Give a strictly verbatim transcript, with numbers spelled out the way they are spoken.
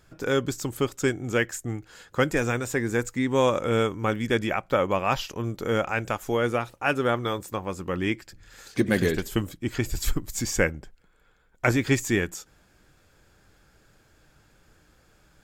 äh, bis zum vierzehnten sechsten Könnte ja sein, dass der Gesetzgeber äh, mal wieder die Abda überrascht und äh, einen Tag vorher sagt, also wir haben da uns noch was überlegt. Gib mir Geld. Jetzt fünf, ihr kriegt jetzt fünfzig Cent. Also ihr kriegt sie jetzt.